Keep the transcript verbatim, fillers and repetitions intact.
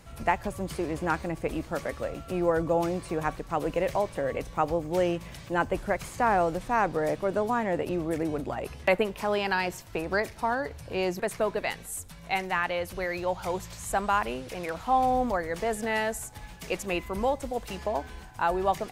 that custom suit is not going to fit you perfectly. You are going to have to probably get it altered. It's probably not the correct style, the fabric, or the liner that you really would like. I think Kelly and I's favorite part is bespoke events. And that is where you'll host somebody in your home or your business. It's made for multiple people. Uh, we welcome